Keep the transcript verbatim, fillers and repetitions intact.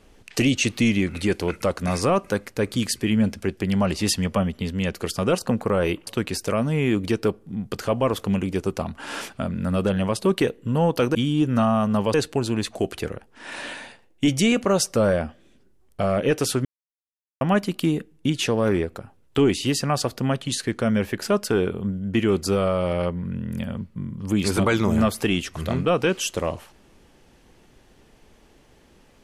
три-четыре где-то вот так назад так, такие эксперименты предпринимались, если мне память не изменяет, в Краснодарском крае, в востоке страны, где-то под Хабаровском или где-то там, на Дальнем Востоке, но тогда и на, на Востоке использовались коптеры. Идея простая. Это совместимость автоматики и человека. То есть, если у нас автоматическая камера фиксации берет за выезд за на, на встречку, угу. там, да, то это штраф.